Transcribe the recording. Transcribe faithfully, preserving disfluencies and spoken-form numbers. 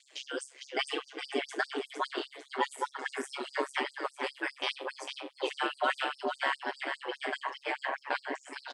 issues that you know there's nothing funny, but sometimes you can set a paper and you know what you want to happen and we can have to get our purpose.